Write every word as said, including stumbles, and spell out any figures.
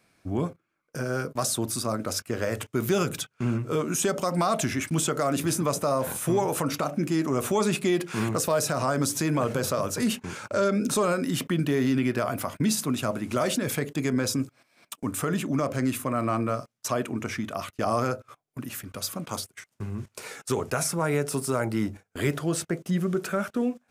was sozusagen das Gerät bewirkt. Mhm. Ist sehr pragmatisch. Ich muss ja gar nicht wissen, was da vor, vonstatten geht oder vor sich geht. Mhm. Das weiß Herr Heimes zehnmal besser als ich. Ähm, sondern ich bin derjenige, der einfach misst und ich habe die gleichen Effekte gemessen und völlig unabhängig voneinander. Zeitunterschied acht Jahre. Und ich finde das fantastisch. Mhm. So, das war jetzt sozusagen die retrospektive Betrachtung.